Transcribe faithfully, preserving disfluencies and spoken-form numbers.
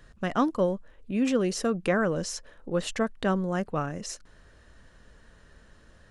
My uncle, usually so garrulous, was struck dumb likewise.